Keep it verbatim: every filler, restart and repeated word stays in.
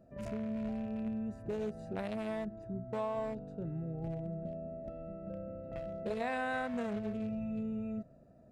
Tuesday's land to Baltimore. Annalise